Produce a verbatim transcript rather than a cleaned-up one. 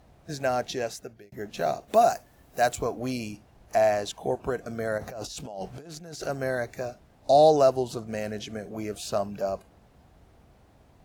is not just the bigger job. But that's what we, as corporate America, small business America, all levels of management, we have summed up